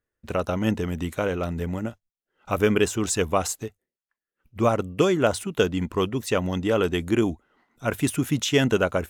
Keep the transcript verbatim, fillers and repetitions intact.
tratamente medicale la îndemână, avem resurse vaste, doar doi la sută din producția mondială de grâu ar fi suficientă dacă ar fi